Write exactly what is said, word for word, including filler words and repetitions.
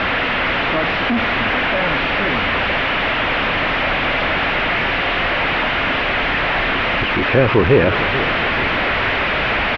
Just be careful here.